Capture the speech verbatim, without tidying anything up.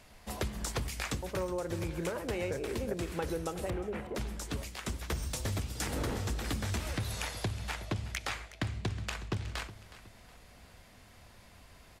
Mau perang luar negeri gimana ya? Ini demi kemajuan bangsa Indonesia.